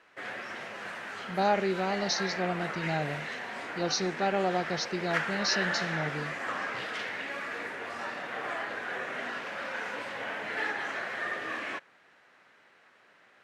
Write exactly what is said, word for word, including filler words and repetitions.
Va arribar a les sis de la matinada, i el seu pare la va castigar un mes sense mòbil.